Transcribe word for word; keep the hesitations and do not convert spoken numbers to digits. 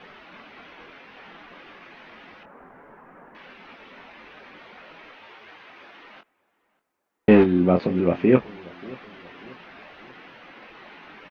El vaso del vacío.